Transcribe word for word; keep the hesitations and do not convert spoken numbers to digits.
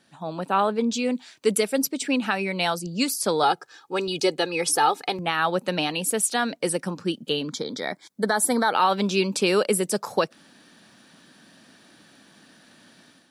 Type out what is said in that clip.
home with Olive and June, the difference between how your nails used to look when you did them yourself and now with the Mani system is a complete game changer. The best thing about Olive and June too is it's a quick